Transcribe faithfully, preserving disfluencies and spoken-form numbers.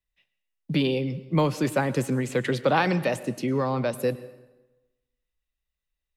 being mostly scientists and researchers, but I'm invested too. We're all invested.